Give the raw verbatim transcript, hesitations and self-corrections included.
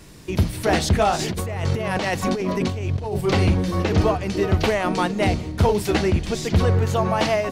Fresh cut, sat down as he waved the cape over me and buttoned it around my neck cozily. Put the clippers on my head